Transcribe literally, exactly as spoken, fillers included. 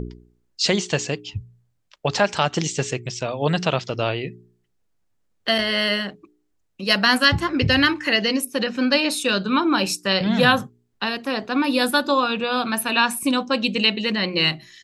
Şey istesek, otel tatil istesek mesela, o ne tarafta daha iyi? Ee, Ya ben zaten bir dönem Karadeniz tarafında yaşıyordum ama işte yaz, Hmm. evet evet, ama yaza doğru mesela Sinop'a gidilebilir, hani